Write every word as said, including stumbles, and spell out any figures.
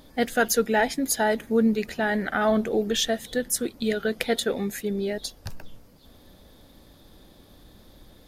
Etwa zur gleichen Zeit wurden die kleinen A und O-Geschäfte zu ihre Kette umfirmiert.